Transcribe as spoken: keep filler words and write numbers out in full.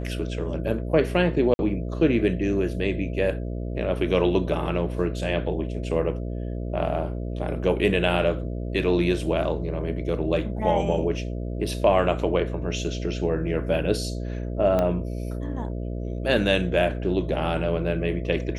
Switzerland. And quite frankly, what we could even do is maybe get, you know, if we go to Lugano, for example, we can sort of uh, kind of go in and out of Italy as well. You know, maybe go to Lake Como, right. which is far enough away from her sisters who are near Venice. Um, and then back to Lugano, and then maybe take the